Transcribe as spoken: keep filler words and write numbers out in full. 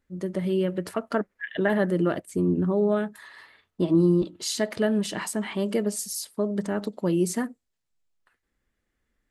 ده, ده هي بتفكر بعقلها دلوقتي ان هو يعني شكلا مش احسن حاجة بس الصفات بتاعته كويسة.